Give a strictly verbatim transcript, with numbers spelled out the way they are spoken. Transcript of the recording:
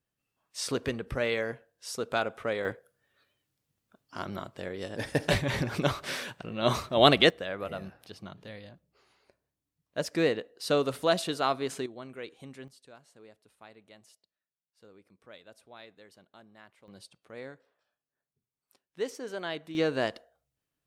slip into prayer, slip out of prayer. I'm not there yet. I don't know. I don't know. I want to get there, but yeah. I'm just not there yet. That's good. So the flesh is obviously one great hindrance to us that we have to fight against so that we can pray. That's why there's an unnaturalness to prayer. This is an idea that